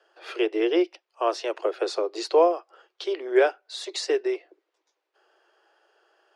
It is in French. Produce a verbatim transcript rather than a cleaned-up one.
Frédéric, ancien professeur d'histoire, qui lui a succédé.